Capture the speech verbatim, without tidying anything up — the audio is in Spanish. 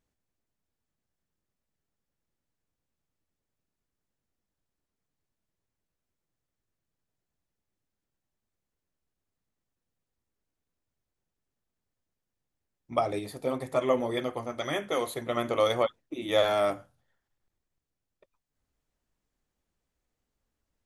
Vale, ¿y eso tengo que estarlo moviendo constantemente o simplemente lo dejo ahí y ya?